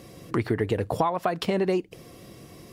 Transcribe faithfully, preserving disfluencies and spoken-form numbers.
Recruiter, get a qualified candidate